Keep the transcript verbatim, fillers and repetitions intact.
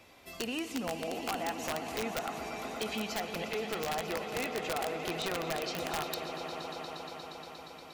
It is normal on apps like Uber. If you take an Uber ride, your Uber driver gives you a rating up.